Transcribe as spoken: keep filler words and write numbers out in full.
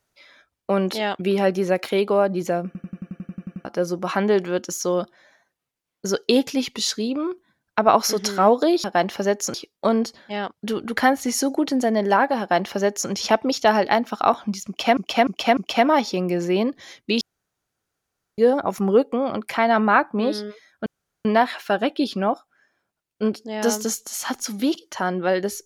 Und ja. wie halt dieser Gregor, dieser, der so behandelt wird, ist so, so eklig beschrieben, aber auch so mhm. traurig hereinversetzen. Und ja. du, du kannst dich so gut in seine Lage hereinversetzen. Und ich habe mich da halt einfach auch in diesem Käm- Käm- Käm- Kämmerchen gesehen, wie ich auf dem Rücken und keiner mag mich. Mhm. Und nachher verrecke ich noch. Und ja. das, das, das hat so wehgetan, weil das